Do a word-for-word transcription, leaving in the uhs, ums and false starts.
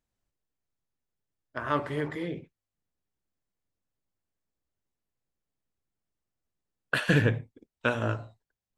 Ah, ok, ok. Ajá.